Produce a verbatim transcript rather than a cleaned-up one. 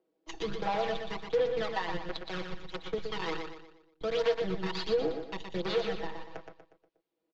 Inclouen estructures mecàniques per a la construcció civil, torre de computació, fusteria metàl·lica.